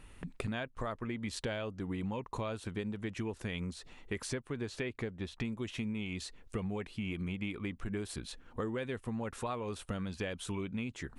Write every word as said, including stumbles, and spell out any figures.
cannot properly be styled the remote cause of individual things, except for the sake of distinguishing these from what he immediately produces, or rather from what follows from his absolute nature.